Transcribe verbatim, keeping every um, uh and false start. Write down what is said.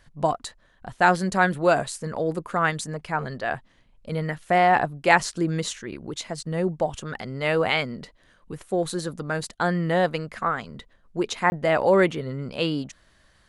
but a thousand times worse than all the crimes in the calendar, in an affair of ghastly mystery which has no bottom and no end, with forces of the most unnerving kind, which had their origin in an age